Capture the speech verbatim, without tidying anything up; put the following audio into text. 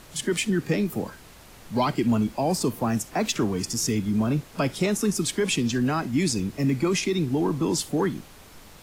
subscription you're paying for. Rocket Money also finds extra ways to save you money by canceling subscriptions you're not using and negotiating lower bills for you.